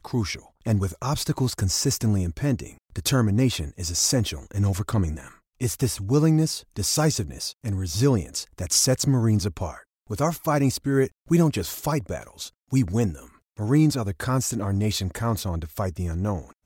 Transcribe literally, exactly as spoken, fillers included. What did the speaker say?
crucial. And with obstacles consistently impending, determination is essential in overcoming them. It's this willingness, decisiveness, and resilience that sets Marines apart. With our fighting spirit, we don't just fight battles, we win them. Marines are the constant our nation counts on to fight the unknown.